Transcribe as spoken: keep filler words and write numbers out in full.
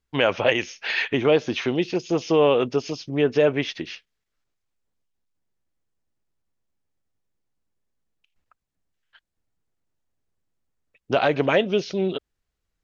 mehr weiß. Ich weiß nicht, für mich ist das so, das ist mir sehr wichtig. Eine Allgemeinwissen